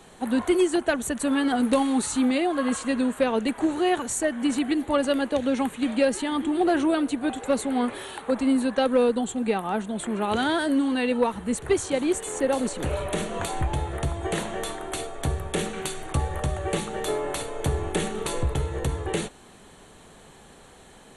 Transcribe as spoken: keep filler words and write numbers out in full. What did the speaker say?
De tennis de table cette semaine dans six mai, on a décidé de vous faire découvrir cette discipline pour les amateurs de Jean-Philippe Gatien. Tout le monde a joué un petit peu de toute façon hein, au tennis de table dans son garage, dans son jardin. Nous on est allé voir des spécialistes, c'est l'heure de s'y mettre.